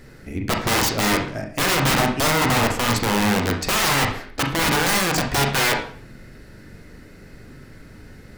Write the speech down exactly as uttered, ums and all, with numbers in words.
Because uh, everybody, everybody first go over the town before the lands of people